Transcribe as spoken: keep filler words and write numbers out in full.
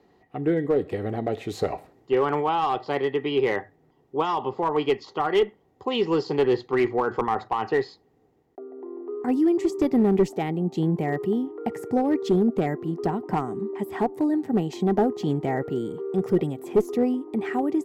I'm doing great, Kevin. How about yourself? Doing well. Excited to be here. Well, before we get started, please listen to this brief word from our sponsors. Are you interested in understanding gene therapy? Explore Gene Therapy dot com has helpful information about gene therapy, including its history and how it is